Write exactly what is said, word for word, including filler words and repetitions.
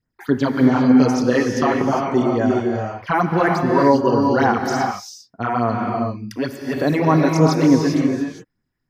for jumping on with us today to talk about the uh, complex world of wraps. Um, if, if anyone that's listening is interested